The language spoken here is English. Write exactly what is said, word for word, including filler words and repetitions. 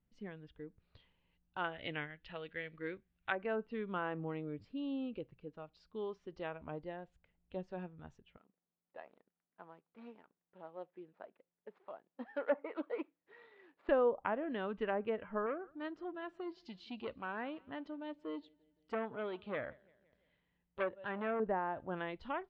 here in this group, uh, in our Telegram group, I go through my morning routine, get the kids off to school, sit down at my desk. Guess who I have a message from? Diane. I'm like, damn, but I love being psychic. It's fun, right? Like, so I don't know. Did I get her mental message? Did she get my mental message? Don't really care. But I know that when I talk